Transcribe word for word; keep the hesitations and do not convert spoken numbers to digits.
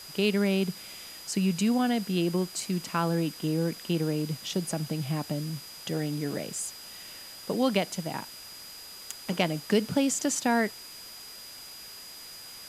Gatorade. So you do want to be able to tolerate Gatorade should something happen during your race. But we'll get to that. Again, a good place to start